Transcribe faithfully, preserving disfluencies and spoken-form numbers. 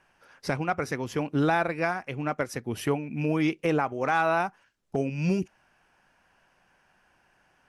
O sea, es una persecución larga, es una persecución muy elaborada, con mucho